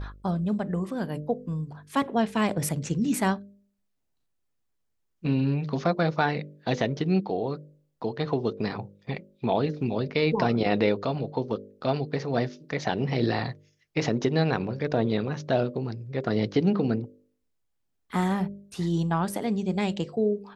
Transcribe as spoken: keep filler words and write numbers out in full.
Ờ, nhưng mà đối với cả cái cục phát wifi ở sảnh chính thì sao? Ừ, cục phát wifi ở sảnh chính của của cái khu vực nào? Mỗi mỗi cái tòa Của nhà đều có một khu vực, có một cái wifi, cái sảnh, hay là cái sảnh chính nó nằm ở cái tòa nhà master của mình, cái tòa nhà chính của mình? À thì nó sẽ là như thế này, cái khu